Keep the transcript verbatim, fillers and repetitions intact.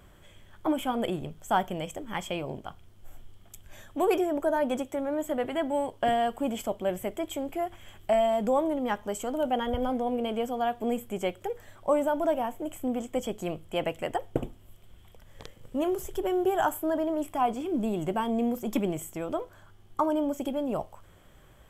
Ama şu anda iyiyim. Sakinleştim. Her şey yolunda. Bu videoyu bu kadar geciktirmemin sebebi de bu e, Quidditch topları seti. Çünkü e, doğum günüm yaklaşıyordu ve ben annemden doğum günü hediyesi olarak bunu isteyecektim. O yüzden bu da gelsin, ikisini birlikte çekeyim diye bekledim. Nimbus iki bin bir aslında benim ilk tercihim değildi. Ben Nimbus iki bin istiyordum. Ama Nimbus iki bin yok.